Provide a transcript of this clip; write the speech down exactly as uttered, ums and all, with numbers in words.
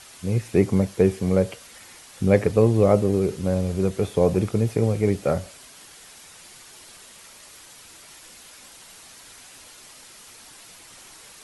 Nem sei como é que tá esse moleque. Esse moleque é tão zoado, né, na vida pessoal dele que eu nem sei como é que ele tá.